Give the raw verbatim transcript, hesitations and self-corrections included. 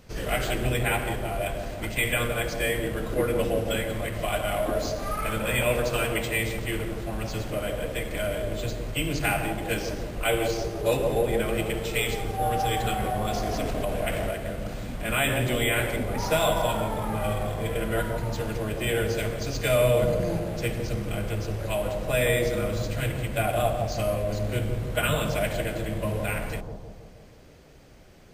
We were actually really happy about it. We came down the next day, we recorded the whole thing in like five hours, and then you know, over time we changed a few of the performances, but I, I think uh, it was just, he was happy because I was local, you know, he could change the performance anytime he wants. He's such a public actor back then. And I had been doing acting myself on, on the, in American Conservatory Theater in San Francisco, and taking some, I've done some college plays, and I was just trying to keep that up, and so it was a good balance. I actually got to do both acting